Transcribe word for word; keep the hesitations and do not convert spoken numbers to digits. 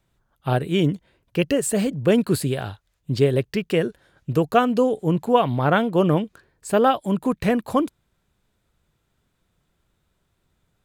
ᱟᱨ ᱤᱧ ᱠᱮᱴᱮᱡ ᱥᱟᱹᱦᱤᱡ ᱵᱟᱹᱧ ᱠᱩᱥᱤᱭᱟᱜᱼᱟ ᱡᱮ ᱤᱞᱮᱠᱴᱨᱤᱠᱮᱞ ᱫᱳᱠᱟᱱ ᱫᱚ ᱩᱱᱠᱩᱣᱟᱜ ᱢᱟᱨᱟᱝ ᱜᱚᱱᱚᱝ ᱥᱟᱞᱟᱜ ᱩᱱᱠᱩ ᱴᱷᱮᱱ ᱠᱷᱚᱱ